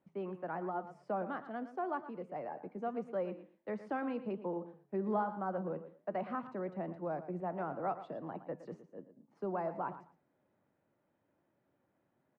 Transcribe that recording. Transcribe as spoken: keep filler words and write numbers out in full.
things that I love so much. And I'm so lucky to say that, because obviously there are so many people who love motherhood, but they have to return to work because they have no other option. Like, that's just it's the way of life.